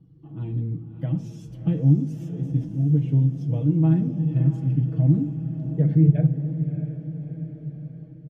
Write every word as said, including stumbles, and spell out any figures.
Einen Gast bei uns. Es ist Uwe Schulz-Wallenwein. Herzlich willkommen. Ja, vielen Dank.